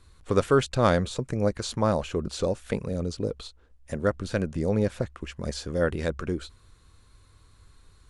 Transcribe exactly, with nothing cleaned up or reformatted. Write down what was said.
For the first time, something like a smile showed itself faintly on his lips, and represented the only effect which my severity had produced.